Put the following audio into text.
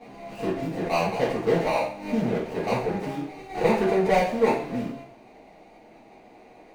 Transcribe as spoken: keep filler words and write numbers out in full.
使体脂肪快速减少，避免脂肪囤积，同时增加肌肉比例。